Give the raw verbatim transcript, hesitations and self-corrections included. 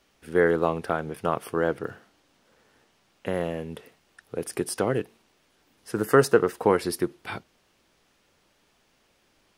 a very long time, if not forever. And let's get started. So the first step, of course, is to